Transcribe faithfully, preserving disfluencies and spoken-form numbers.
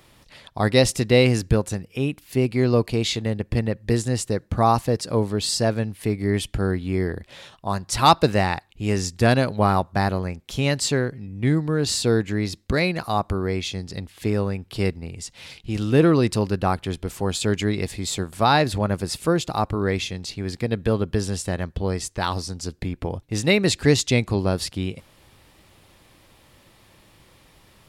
Our guest today has built an eight-figure location independent business that profits over seven figures per year. On top of that, he has done it while battling cancer, numerous surgeries, brain operations, and failing kidneys. He literally told the doctors before surgery if he survives one of his first operations, he was going to build a business that employs thousands of people. His name is Chris Jankulovski.